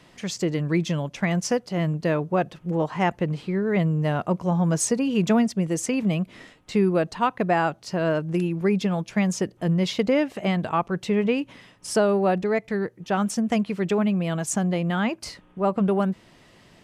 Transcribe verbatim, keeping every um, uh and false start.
Interested in regional transit and uh, what will happen here in uh, Oklahoma City. He joins me this evening to uh, talk about uh, the Regional Transit Initiative and opportunity. So, uh, Director Johnson, thank you for joining me on a Sunday night. Welcome to One.